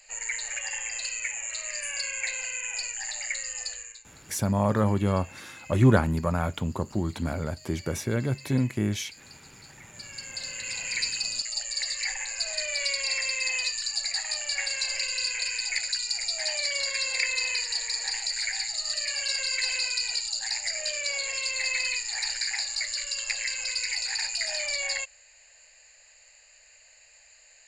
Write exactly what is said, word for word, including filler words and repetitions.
Hiszem arra, hogy a, a Jurányiban álltunk a pult mellett, és beszélgettünk, és